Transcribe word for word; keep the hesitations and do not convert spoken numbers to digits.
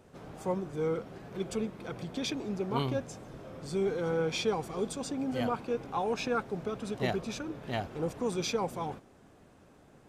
From the electronic application in the market, mm. the uh, share of outsourcing in the yeah. market, our share compared to the competition, yeah. Yeah. and of course the share of our